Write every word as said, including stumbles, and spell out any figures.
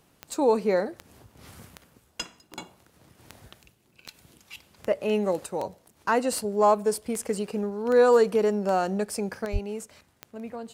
tool here, the angle tool. I just love this piece because you can really get in the nooks and crannies. Let me go and